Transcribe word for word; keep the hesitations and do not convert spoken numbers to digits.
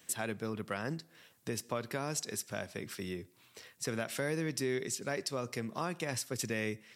how to build a brand, this podcast is perfect for you. So without further ado, it's like to welcome our guest for today,